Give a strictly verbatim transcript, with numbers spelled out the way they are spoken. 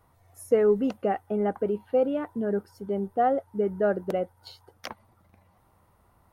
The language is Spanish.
Se ubica en la periferia noroccidental de Dordrecht.